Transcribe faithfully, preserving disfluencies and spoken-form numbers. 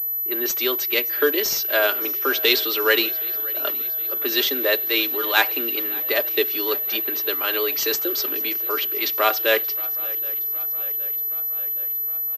in this deal to get Curtis. Uh, I mean, first base was already um, a position that they were lacking in depth if you look deep into their minor league system, so maybe a first base prospect